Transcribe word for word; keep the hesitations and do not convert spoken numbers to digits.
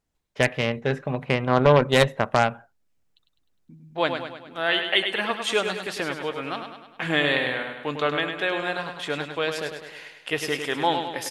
ya que entonces como que no lo volví a destapar. Bueno, hay, hay tres opciones que se me ocurren, ¿no? Eh, puntualmente, una de las opciones puede ser que si el quemón es